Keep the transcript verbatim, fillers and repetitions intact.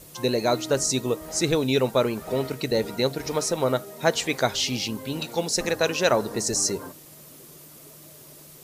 Os delegados da sigla se reuniram para o encontro que deve, dentro de uma semana, ratificar Xi Jinping como secretário-geral do P C C.